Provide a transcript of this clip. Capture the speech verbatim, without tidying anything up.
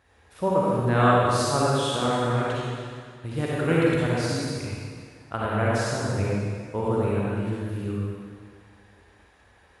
For of now the silent star bright, a yet greater time sees me, and I ran stumbling over the uneven view.